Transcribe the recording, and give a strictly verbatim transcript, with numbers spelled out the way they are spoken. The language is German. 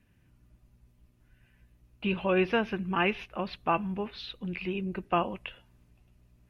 Die Häuser sind meist aus Bambus und Lehm gebaut.